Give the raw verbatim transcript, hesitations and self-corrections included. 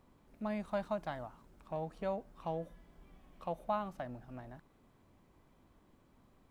ไม่ค่อยเข้าใจว่ะเขาเคี้ยวเขาเขาขว้างใส่มึงทำไมนะ